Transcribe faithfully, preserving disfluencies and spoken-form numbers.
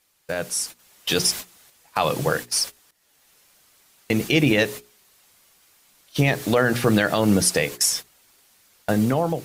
That's just how it works. An idiot can't learn from their own mistakes. A normal